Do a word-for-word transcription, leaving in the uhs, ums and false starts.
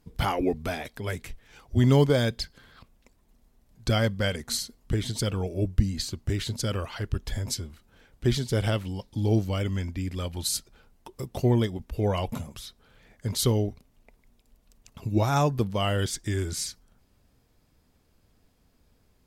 power back. Like, we know that diabetics, patients that are obese, the patients that are hypertensive, patients that have l- low vitamin D levels c- correlate with poor outcomes. And so while the virus is